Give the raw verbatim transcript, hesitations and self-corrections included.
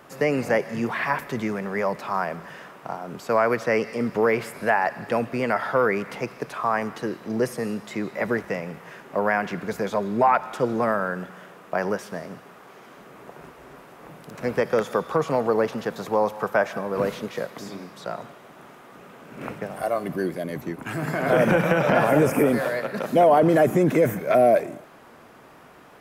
things that you have to do in real time. Um, so I would say embrace that. Don't be in a hurry. Take the time to listen to everything around you, because there's a lot to learn by listening. I think that goes for personal relationships as well as professional relationships. Mm-hmm. So. Okay. I don't agree with any of you. um, no, I'm just kidding. No, I mean, I think if uh,